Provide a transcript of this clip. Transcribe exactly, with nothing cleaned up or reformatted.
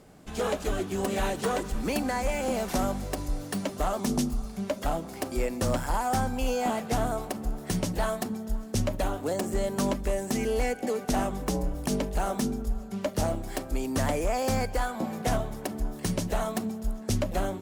Jojo juu ya Jojo, mina yeye bam bam bam, yendo hawa mia dam dam dam, wenzenu penzi letu tam tam tam, mina yeye dam dam dam dam.